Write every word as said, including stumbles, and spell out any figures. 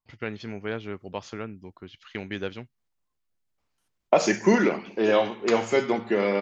pu planifier mon voyage pour Barcelone, donc euh, j'ai pris mon billet d'avion. Ah, c'est cool. Et en, et en fait, donc, euh,